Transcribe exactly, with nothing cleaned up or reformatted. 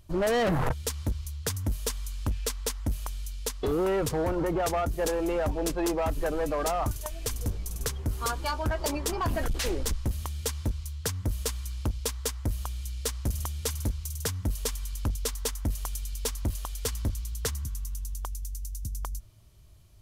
ए phone पे क्या बात कर रहे? अब उनसे भी बात कर ले थोड़ा। हाँ क्या बोल रहा है? तमीज नहीं बात कर रही है।